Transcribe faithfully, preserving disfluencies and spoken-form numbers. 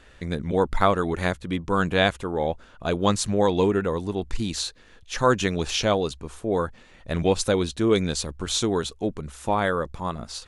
that more powder would have to be burned after all, I once more loaded our little piece, charging with shell as before, and whilst I was doing this our pursuers opened fire upon us.